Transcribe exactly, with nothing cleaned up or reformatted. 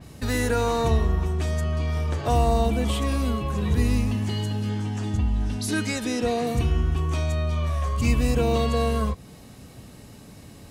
It all, all that you can be. So give it all, give it all up.